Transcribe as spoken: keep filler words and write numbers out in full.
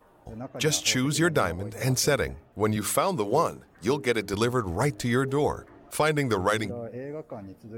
Just choose your diamond and setting. When you've found the one, you'll get it delivered right to your door. Finding the right